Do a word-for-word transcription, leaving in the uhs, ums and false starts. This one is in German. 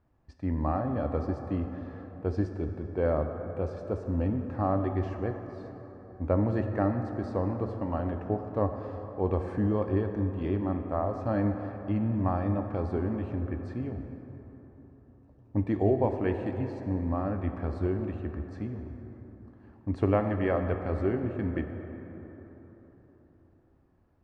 ist die Maya, das ist, die, das, ist der, das ist das mentale Geschwätz. Und da muss ich ganz besonders für meine Tochter oder für irgendjemand da sein in meiner persönlichen Beziehung. Und die Oberfläche ist nun mal die persönliche Beziehung. Und solange wir an der persönlichen Beziehung